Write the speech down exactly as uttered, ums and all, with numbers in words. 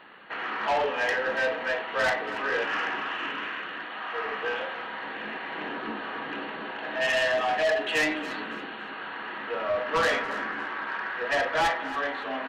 alternator had to make crack the bridge a little bit. And I had to change the brakes. It had vacuum brakes on